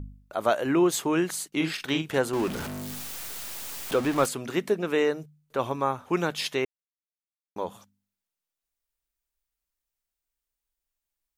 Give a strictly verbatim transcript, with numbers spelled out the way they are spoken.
Aber Los Holz ist drei Personen. Da will man zum dritten gewählen, da haben wir hundert Stellen gemacht.